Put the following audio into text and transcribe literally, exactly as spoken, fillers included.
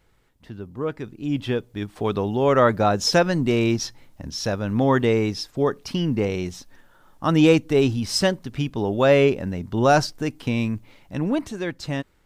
to the brook of Egypt before the Lord our God seven days and seven more days, fourteen days. On the eighth day he sent the people away, and they blessed the king and went to their tent.